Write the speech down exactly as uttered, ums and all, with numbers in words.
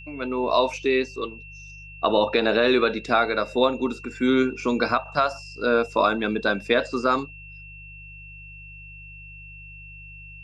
wenn du aufstehst und aber auch generell über die Tage davor ein gutes Gefühl schon gehabt hast, äh, vor allem ja mit deinem Pferd zusammen.